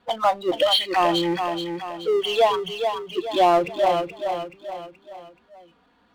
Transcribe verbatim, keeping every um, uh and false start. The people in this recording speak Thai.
เป็นวันหยุดราชการนะดูหรือยังหยุดยาวหรือยาว